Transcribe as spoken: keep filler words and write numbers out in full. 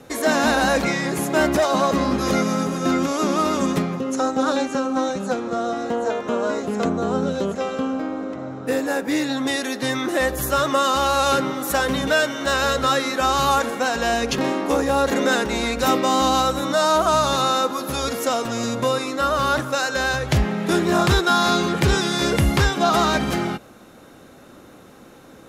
Elə bilmirdim heç zaman səni məndən ayırar fələk, qoyar məni qabağına, bu cür salıb oynar fələk. Dünyanın altı üstü var.